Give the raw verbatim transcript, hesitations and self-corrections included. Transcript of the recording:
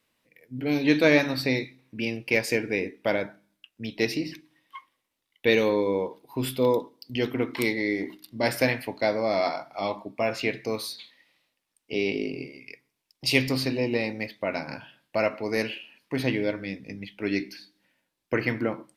Bueno, yo todavía no sé bien qué hacer de, para mi tesis, pero justo yo creo que va a estar enfocado a, a ocupar ciertos, eh, ciertos L L Ms para, para poder pues ayudarme en, en mis proyectos. Por ejemplo,